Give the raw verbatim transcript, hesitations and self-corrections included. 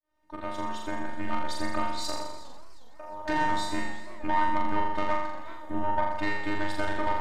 Kotosuusten vihollisten kanssa. Tehnosti maailman johtavat kuumat kiikkimestarit ovat